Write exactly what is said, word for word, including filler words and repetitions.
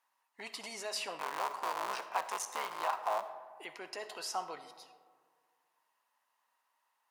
L'utilisation de l'encre rouge attestée il y a ans est peut-être symbolique.